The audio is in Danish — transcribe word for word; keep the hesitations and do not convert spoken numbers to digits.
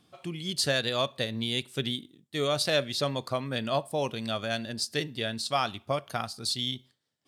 du lige tager det op, Danny, ikke? Fordi det er jo også her, vi så må komme med en opfordring og være en anstændig og ansvarlig podcast og sige,